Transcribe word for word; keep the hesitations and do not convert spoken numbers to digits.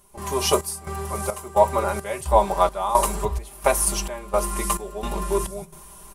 zu schützen. Und dafür braucht man ein Weltraumradar, um wirklich festzustellen, was fliegt worum und wo drohen.